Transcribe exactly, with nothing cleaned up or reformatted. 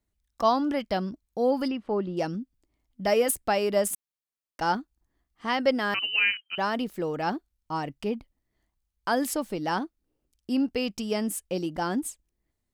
Combretum ovalifolium, Diospyros Indica, Habenaria rariflora, orchid, Alsophila, Impatiens elegans,